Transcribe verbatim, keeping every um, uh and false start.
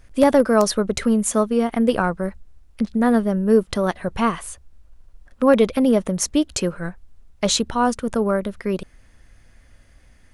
The other girls were between Sylvia and the arbor, and none of them moved to let her pass. Nor did any of them speak to her, as she paused with a word of greeting.